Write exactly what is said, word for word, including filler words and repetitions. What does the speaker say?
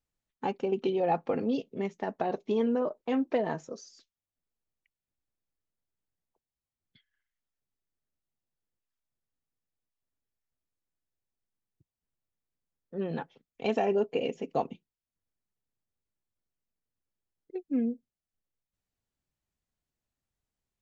Aquel que llora por mí me está partiendo en pedazos. No, es algo que se come. Ujú.